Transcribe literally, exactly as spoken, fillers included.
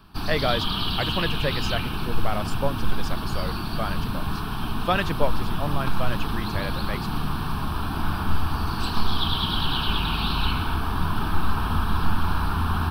Hey guys, I just wanted to take a second to talk about our sponsor for this episode, Furniture Box. Furniture Box is an online furniture retailer that makes...